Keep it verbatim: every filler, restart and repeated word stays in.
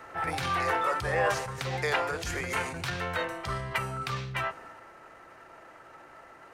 be in the nest in the tree.